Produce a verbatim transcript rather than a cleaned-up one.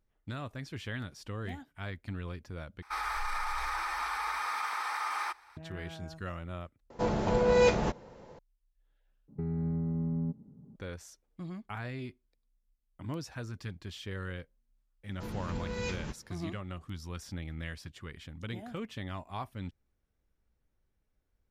No, thanks for sharing that story. Yeah. I can relate to that. Situations yeah. growing up. This, mm-hmm. I, I'm always hesitant to share it in a forum like this because mm-hmm. you don't know who's listening in their situation. But in yeah. coaching, I'll often